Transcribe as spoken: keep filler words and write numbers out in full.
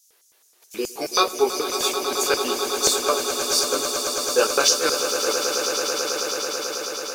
Les combats pour l'origine de famille se passent vers Bashka.